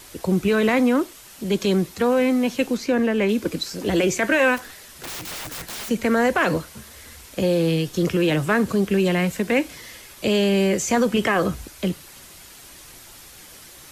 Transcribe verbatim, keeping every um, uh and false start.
cumplió el año de que entró en ejecución la ley, porque la ley se aprueba, sistema de pago, eh, que incluye a los bancos, incluye a la A F P, eh, se ha duplicado el